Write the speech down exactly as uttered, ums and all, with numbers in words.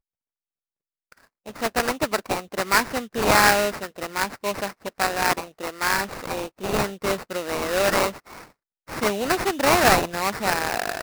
Exactamente, porque entre más empleados, entre más cosas que pagar, entre más eh, clientes, proveedores, se uno se enreda y no, o sea,